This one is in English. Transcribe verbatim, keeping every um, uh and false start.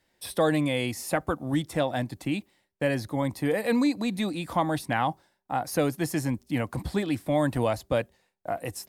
starting a separate retail entity that is going to, and we we do e-commerce now, uh, so this isn't you know completely foreign to us, but uh, it's